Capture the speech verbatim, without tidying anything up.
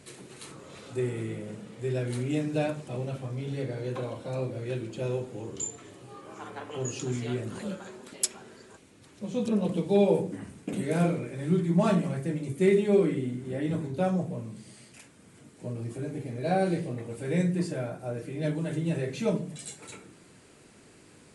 de, de la vivienda a una familia que había trabajado, que había luchado por, por su vivienda. Nosotros nos tocó llegar en el último año a este ministerio y, y ahí nos juntamos con, con los diferentes generales, con los referentes a, a definir algunas líneas de acción